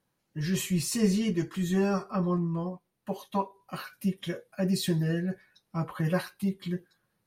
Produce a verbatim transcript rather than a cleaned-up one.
Je suis saisi de plusieurs amendements portant article additionnel après l'article